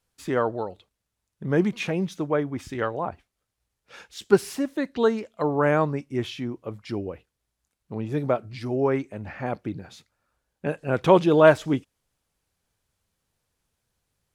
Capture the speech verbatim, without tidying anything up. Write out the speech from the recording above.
see our world, and maybe change the way we see our life, specifically around the issue of joy. And when you think about joy and happiness, and I told you last week,